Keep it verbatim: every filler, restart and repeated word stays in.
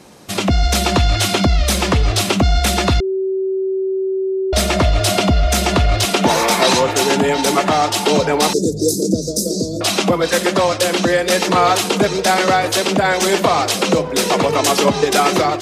When we take it out, them brain is small. Seven time rise, seven time we fall. Double it, I bottom mash up the dancer.